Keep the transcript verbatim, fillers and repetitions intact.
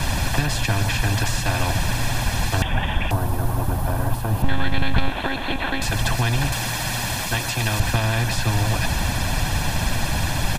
this junction to settle. Explain you a little bit better. So here we're going to go for a decrease of twenty, nineteen oh five, so